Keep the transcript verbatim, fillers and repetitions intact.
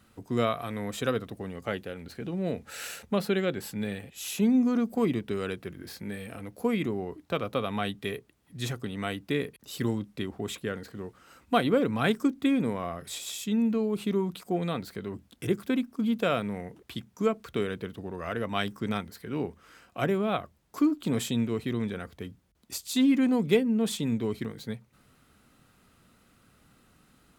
僕があの調べたところには書いてあるんですけども、まあ、それがですねシングルコイルと言われているですねあのコイルをただただ巻いて磁石に巻いて拾うっていう方式があるんですけど、まあ、いわゆるマイクっていうのは振動を拾う機構なんですけど、エレクトリックギターのピックアップと言われているところがあれがマイクなんですけど、あれは空気の振動を拾うんじゃなくてスチールの弦の振動を拾うんですね。